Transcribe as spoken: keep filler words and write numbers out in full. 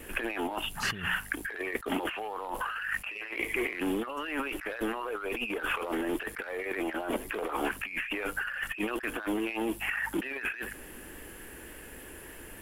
tenemos sí. eh, como foro, que eh, no debe no debería solamente caer en el ámbito de la justicia, sino que también debe ser